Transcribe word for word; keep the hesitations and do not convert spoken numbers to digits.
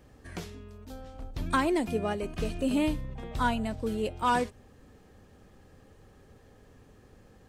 आयना के वालिद कहते हैं आयना को ये आर्ट